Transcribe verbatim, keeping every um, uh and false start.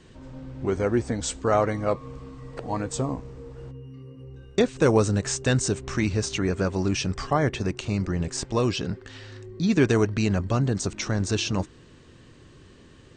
with everything sprouting up on its own. If there was an extensive prehistory of evolution prior to the Cambrian explosion, either there would be an abundance of transitional